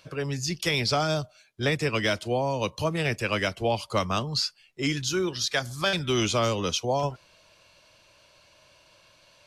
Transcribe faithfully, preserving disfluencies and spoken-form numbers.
Après-midi, quinze heures, l'interrogatoire, le premier interrogatoire commence et il dure jusqu'à vingt-deux heures le soir.